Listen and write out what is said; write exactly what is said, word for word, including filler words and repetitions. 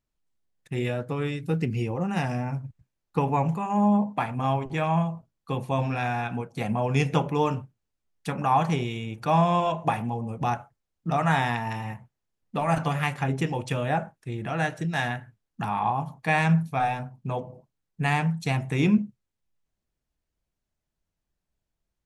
Thì ờ, tôi tôi tìm hiểu đó là cầu vồng có bảy màu, do cầu vồng là một dải màu liên tục luôn. Trong đó thì có bảy màu nổi bật. Đó là đó là tôi hay thấy trên bầu trời á, thì đó là chính là đỏ, cam, vàng, lục, lam, chàm, tím.